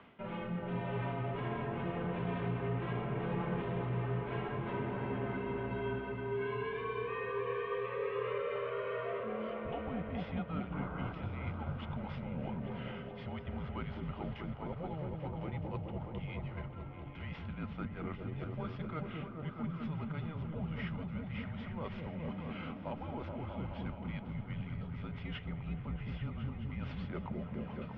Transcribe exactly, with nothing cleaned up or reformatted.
Новая беседа любителей русского слова. Сегодня мы с Борисом Михайловичем Парамоновым поговорим о Тургеневе. двести лет со дня рождения классика приходится на конец будущего две тысячи восемнадцатого года, а мы воспользуемся предюбилейным затишьем и побеседуем без всякого пуха.